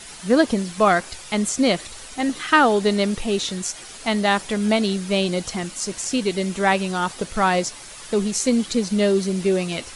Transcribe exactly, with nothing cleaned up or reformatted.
Villikins barked, and sniffed, and howled in impatience, and after many vain attempts succeeded in dragging off the prize, though he singed his nose in doing it.